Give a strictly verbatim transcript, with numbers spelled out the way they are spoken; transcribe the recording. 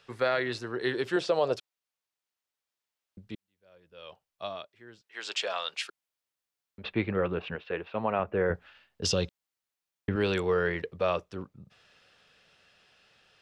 who values the, if you're someone that's value though, uh, here's, here's a challenge. For, I'm speaking to our listeners today. If someone out there is like really worried about the